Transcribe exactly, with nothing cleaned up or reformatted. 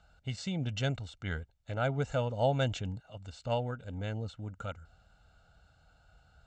He seemed a gentle spirit, and I withheld all mention of the stalwart and manless woodcutter.